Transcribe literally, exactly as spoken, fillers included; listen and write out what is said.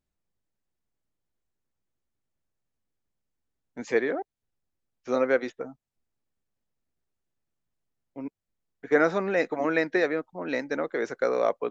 ¿En serio? Eso no lo había visto. Un- que no es un le- como un lente, ya había como un lente, ¿no? Que había sacado Apple